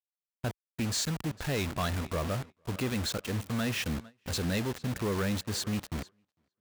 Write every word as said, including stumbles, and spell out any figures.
had been simply paid by her brother for giving such information as enabled him to arrange this meeting.